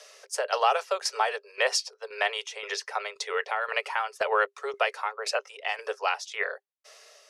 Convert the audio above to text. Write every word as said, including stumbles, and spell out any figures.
said a lot of folks might have missed the many changes coming to retirement accounts that were approved by Congress at the end of last year.